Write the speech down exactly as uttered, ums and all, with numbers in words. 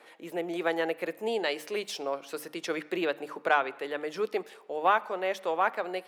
iznajmljivanja nekretnina i slično što se tiče ovih privatnih upravitelja. Međutim, ovako nešto, ovakav neki